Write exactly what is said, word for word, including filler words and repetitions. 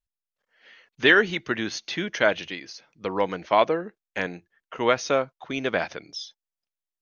There he produced two tragedies, "The Roman Father" and "Creusa, Queen of Athens".